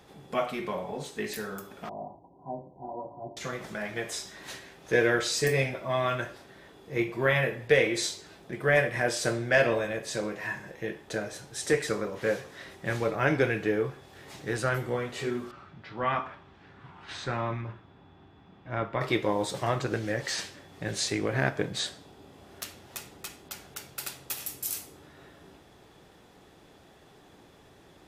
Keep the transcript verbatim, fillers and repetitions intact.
buckyballs. These are uh, high power, high strength magnets that are sitting on a granite base. The granite has some metal in it, so it, it uh, sticks a little bit. And what I'm going to do is I'm going to drop some uh, buckyballs onto the mix and see what happens.